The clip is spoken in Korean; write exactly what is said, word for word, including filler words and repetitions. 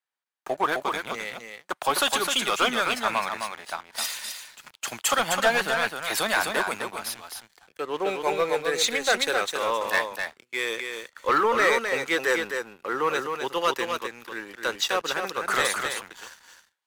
보고를 했거든요. 예, 예. 근데 벌써 지금 오십팔 명이 사망을 했습니다. 좀처럼 현장에서는 개선이 안 되고 있는 것 같습니다. 그러니까 노동관광연대는 시민단체라서 네, 네. 이게 언론에, 언론에 공개된, 공개된 언론에서 보도가 되는 것들을 일단 취합을 하는 건데 그렇습니다.